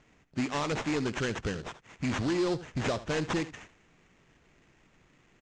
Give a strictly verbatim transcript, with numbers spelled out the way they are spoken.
The honesty and the transparency. He's real. He's authentic.